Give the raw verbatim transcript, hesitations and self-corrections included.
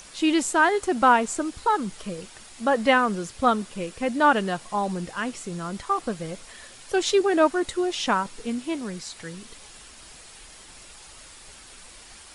She decided to buy some plum cake, but Downes's plum cake had not enough almond icing on top of it, so she went over to a shop in Henry Street.